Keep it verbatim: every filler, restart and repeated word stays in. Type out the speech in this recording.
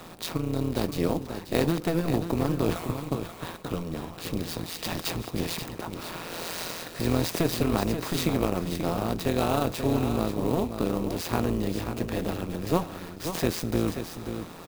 참는다지요. 애들 때문에 못 그만둬요. 그럼요. 신길선 씨 잘 참고 계십니다. 하지만 스트레스를 많이 푸시기 바랍니다. 제가 좋은 음악으로 또 여러분들 사는 얘기 함께 배달하면서 스트레스 늘